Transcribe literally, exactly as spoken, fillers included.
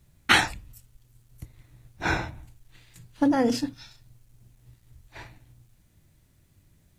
他到底是